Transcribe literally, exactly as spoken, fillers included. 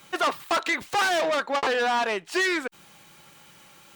It's a fucking firework while you're at it! Jesus!